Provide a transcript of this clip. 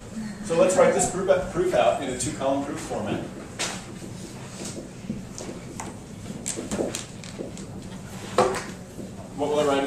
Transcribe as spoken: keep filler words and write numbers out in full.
So let's write this proof out in a two-column proof format. What will I write?